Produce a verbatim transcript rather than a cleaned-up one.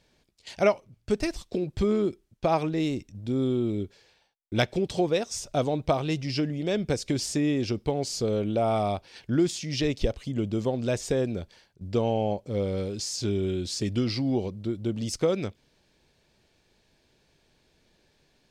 Alors, peut-être qu'on peut parler de la controverse avant de parler du jeu lui-même, parce que c'est, je pense, la, le sujet qui a pris le devant de la scène dans euh, ce, ces deux jours de, de BlizzCon.